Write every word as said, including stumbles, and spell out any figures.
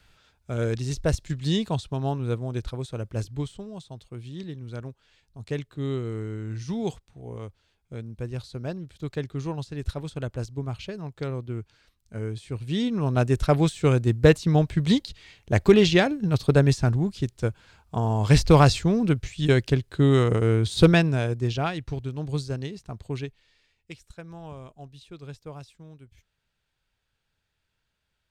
Euh, les espaces publics, en ce moment, nous avons des travaux sur la place Bausson, en centre-ville, et nous allons, dans quelques euh, jours, pour euh, ne pas dire semaines, mais plutôt quelques jours, lancer des travaux sur la place Beaumarchais, dans le cadre de euh, Surville. On a des travaux sur des bâtiments publics, la collégiale Notre-Dame et Saint-Loup, qui est en restauration depuis euh, quelques euh, semaines euh, déjà, et pour de nombreuses années. C'est un projet extrêmement euh, ambitieux de restauration depuis